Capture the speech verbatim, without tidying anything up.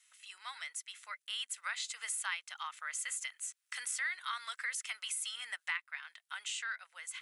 few moments before aides rush to his side to offer assistance. Concerned onlookers can be seen in the background, unsure of what is happening.